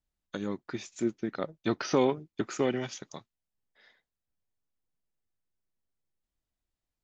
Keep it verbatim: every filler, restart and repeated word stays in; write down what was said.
あ、浴室というか、浴槽、浴槽ありましたか？